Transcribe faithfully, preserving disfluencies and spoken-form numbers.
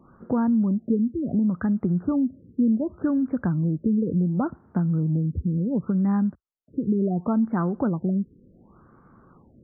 Quan muốn tiến tựa lên một căn tính chung, nhìn ghét chung cho cả người Tinh Lệ miền Bắc và người Mường Thế ở phương Nam. Chị đều là con cháu của Lạc Long.